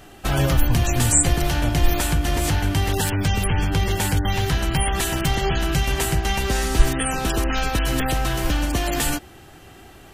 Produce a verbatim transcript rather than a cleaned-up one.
I R fonksiyonu